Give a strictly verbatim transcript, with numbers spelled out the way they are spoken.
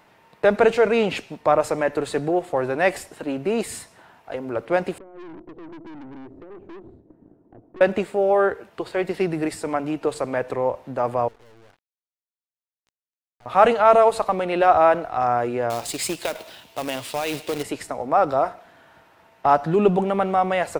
Temperature range para sa Metro Cebu for the next three days ay mula twenty-five to thirty-two degrees Celsius at twenty-four to thirty-three degrees naman dito sa Metro Davao. Haring araw sa Kamaynilaan ay uh, sisikat pamayang five twenty-six ng umaga at lulubog naman mamaya sa